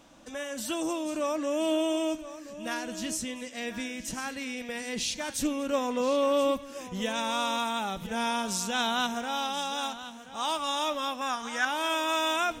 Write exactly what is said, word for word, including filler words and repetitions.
Zuhur olub, Nercis'in evi talime eşkatur olub. Ya Zahra, ağam ağam ya